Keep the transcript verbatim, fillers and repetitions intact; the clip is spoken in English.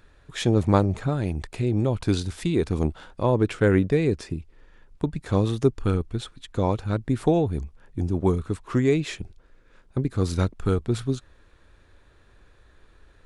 The destruction of mankind came not as the fiat of an arbitrary deity, but because of the purpose which God had before him in the work of creation, and because that purpose was